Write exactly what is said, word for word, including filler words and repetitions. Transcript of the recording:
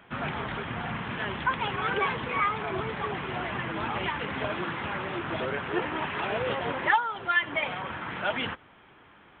No, Monday.